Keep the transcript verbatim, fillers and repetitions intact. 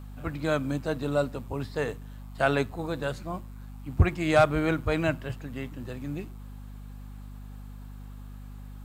ఇప్పటికే మిగతా జిల్లాలతో పోలిస్తే చాలా ఎక్కువగా చేస్తున్నాం. ఇప్పటికీ యాభై వేల పైన టెస్టులు చేయటం జరిగింది.